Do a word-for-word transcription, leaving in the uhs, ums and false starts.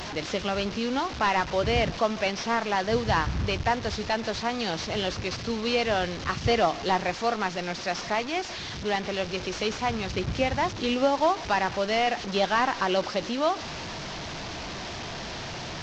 del siglo veintiuno para poder compensar la deuda de tantos y tantos años en los que estuvieron a cero las reformas de nuestras calles durante los dieciséis años de izquierdas y luego para poder llegar al objetivo